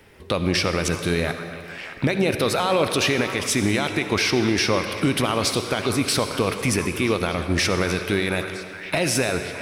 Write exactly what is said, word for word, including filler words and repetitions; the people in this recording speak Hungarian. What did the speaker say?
A műsorvezetője. Megnyerte az Állarcos Énekes című játékos show műsort, őt választották az X-Faktor tizedik évadának műsorvezetőjének. Ezzel